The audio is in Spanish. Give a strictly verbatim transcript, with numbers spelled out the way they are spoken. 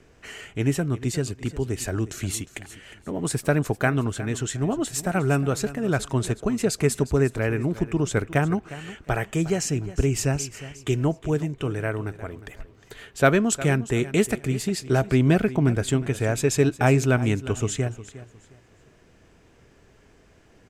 en esas noticias de tipo de salud física. No vamos a estar enfocándonos en eso, sino vamos a estar hablando acerca de las consecuencias que esto puede traer en un futuro cercano para aquellas empresas que no pueden tolerar una cuarentena. Sabemos que ante esta crisis, la primera recomendación que se hace es el aislamiento social.